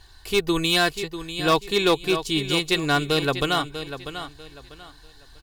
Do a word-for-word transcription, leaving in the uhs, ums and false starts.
कि दुनिया च लौह्की लौह्की चीजें च नंद लब्भना